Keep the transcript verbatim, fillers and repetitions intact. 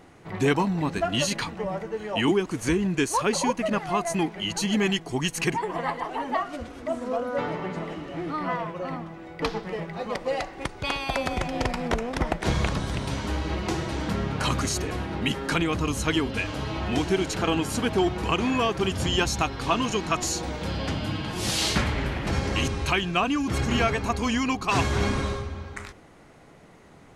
出番までにじかん。ようやく全員で最終的なパーツの位置決めにこぎつける。かくしてみっかにわたる作業で持てる力の全てをバルーンアートに費やした彼女たち。一体何を作り上げたというのか。